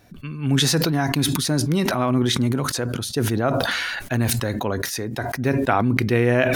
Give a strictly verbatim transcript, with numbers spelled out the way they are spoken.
může se to nějakým způsobem změnit, ale ono, když někdo chce prostě vydat N F T kolekci, tak jde tam, kde je